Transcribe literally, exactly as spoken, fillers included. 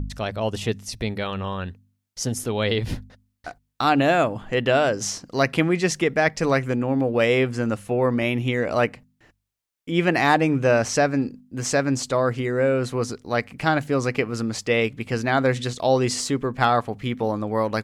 It's like all the shit that's been going on since the wave. I know, it does. Like, can we just get back to, like, the normal waves and the four main hero? Like, even adding the seven the seven star heroes was, like, it kind of feels like it was a mistake, because now there's just all these super powerful people in the world. Like,